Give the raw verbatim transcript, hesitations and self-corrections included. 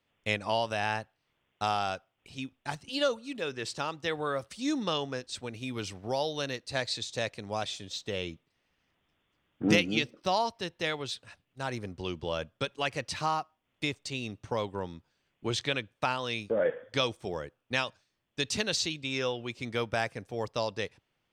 and all that. Uh, he, I, you know, you know this, Tom. There were a few moments when he was rolling at Texas Tech and Washington State mm-hmm. that you thought that there was not even blue blood, but like a top fifteen program was going to finally right. go for it. Now, the Tennessee deal, we can go back and forth all day.